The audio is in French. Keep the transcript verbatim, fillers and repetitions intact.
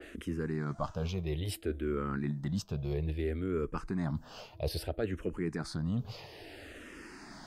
qu'ils allaient partager des listes de des listes de N V M E partenaires. Ce sera pas du propriétaire Sony.